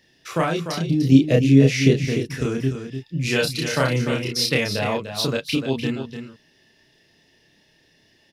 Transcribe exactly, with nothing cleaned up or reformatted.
tried to do the edgiest shit they could just to try and make it stand out so that people didn't